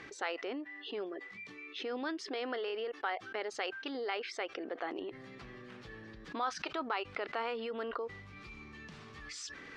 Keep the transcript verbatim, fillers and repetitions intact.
Parasite in human. Humans में malarial parasite की life cycle बतानी है। मॉस्किटो बाइट करता है ह्यूमन को,